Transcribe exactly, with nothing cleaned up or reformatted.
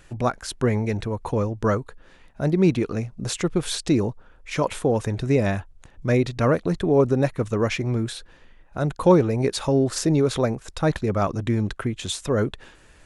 A black spring into a coil broke, and immediately the strip of steel shot forth into the air, made directly toward the neck of the rushing moose, and coiling its whole sinuous length tightly about the doomed creature's throat,